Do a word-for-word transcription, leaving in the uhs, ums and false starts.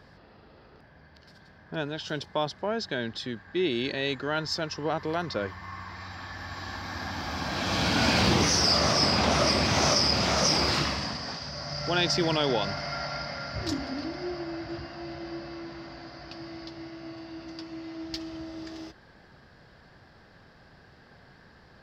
And the next train to pass by is going to be a Grand Central Adelante. one eighty, one oh one.